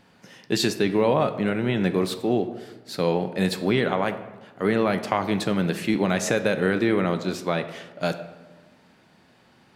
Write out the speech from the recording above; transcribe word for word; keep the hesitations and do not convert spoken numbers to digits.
It's just they grow up, you know what I mean? They go to school. So, and it's weird. I like, I really like talking to them in the future. When I said that earlier, when I was just like, uh,